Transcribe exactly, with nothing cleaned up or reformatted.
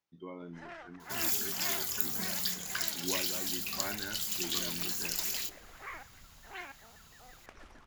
situada en el extremo sureste de Guadalupana de Gran Bretaña.